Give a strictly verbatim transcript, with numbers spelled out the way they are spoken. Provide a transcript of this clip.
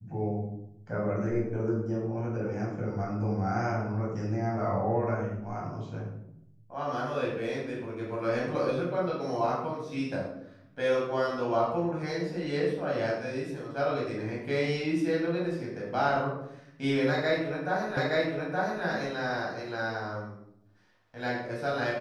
tipo, que aparte que pierde el tiempo, uno se termina enfermando más, uno lo atienden a la hora y, joder, no sé. No, a mano depende, porque por ejemplo, eso es cuando como vas con cita, pero cuando vas por urgencia y eso, allá te dicen, o sea, lo que tienes es que ir diciendo que te sientes barro y ven acá y tú no estás en la, acá y tú no estás en la, en la, en la, en la, o sea, en la